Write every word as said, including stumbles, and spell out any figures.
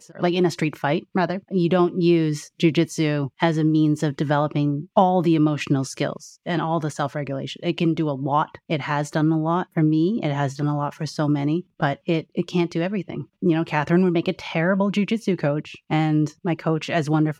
like in a street fight, rather. You don't use jujitsu as a means of developing all the emotional skills and all the self-regulation. It can do a lot. It has done a lot for me. It has done a lot for so many, but it, it can't do everything. You know, Catherine would make a terrible jujitsu coach, and my coach, as wonderful